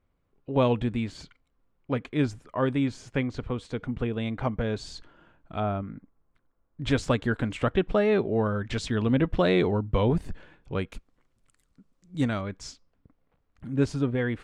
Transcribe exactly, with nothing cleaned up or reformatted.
well, do these, like, is are these things supposed to completely encompass um, just like your constructed play or just your limited play or both? Like, you know, it's this is a very